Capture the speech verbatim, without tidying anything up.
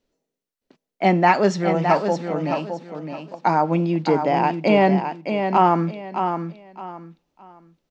And that was really, that helpful, was really for helpful for me uh, when you did uh, that. You did and that. and um, um, um,